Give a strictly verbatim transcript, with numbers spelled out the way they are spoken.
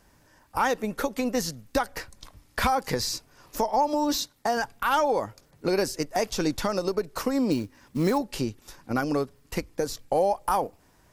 I have been cooking this duck carcass for almost an hour. Look at this, it actually turned a little bit creamy, milky, and I'm gonna take this all out.